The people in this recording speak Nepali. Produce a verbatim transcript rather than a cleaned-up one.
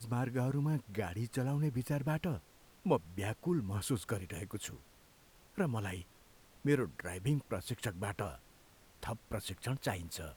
राजमार्गहरूमा गाडी चलाउने विचारबाट म व्याकुल महसुस गरिरहेको छु र मलाई मेरो ड्राइभिङ प्रशिक्षकबाट थप प्रशिक्षण चाहिन्छ।